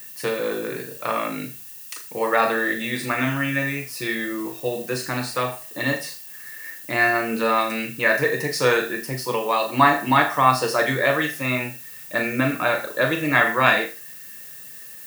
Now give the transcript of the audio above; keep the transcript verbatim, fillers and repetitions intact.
to, um, or rather use my memory maybe to hold this kind of stuff in it. And um, yeah, it, it takes a it takes a little while. My my process, I do everything and mem- uh, everything I write.